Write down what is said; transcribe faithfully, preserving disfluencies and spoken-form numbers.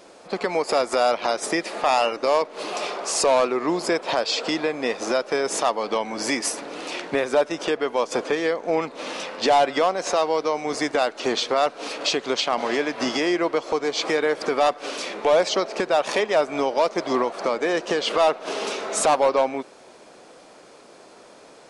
تو که مستحضر هستید فردا سال روز تشکیل نهضت سوادآموزی است. نهضتی که به واسطه اون جریان سوادآموزی در کشور شکل و شمایل دیگه ای رو به خودش گرفت و باعث شد که در خیلی از نقاط دورافتاده کشور سوادآموزی